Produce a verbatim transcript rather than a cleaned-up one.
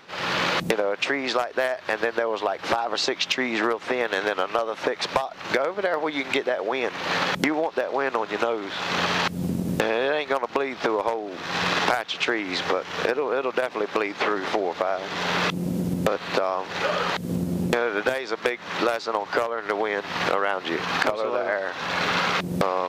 you know, trees like that, and then there was like five or six trees real thin, and then another thick spot. Go over there where you can get that wind. You want that wind on your nose. And it ain't gonna bleed through a whole patch of trees, but it'll it'll definitely bleed through four or five. But um, you know, today's a big lesson on coloring the wind around you, color the air. Um,